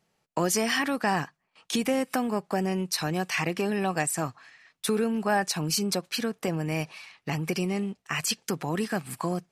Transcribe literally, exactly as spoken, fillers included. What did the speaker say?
어제 하루가 기대했던 것과는 전혀 다르게 흘러가서 졸음과 정신적 피로 때문에 랑드리는 아직도 머리가 무거웠다.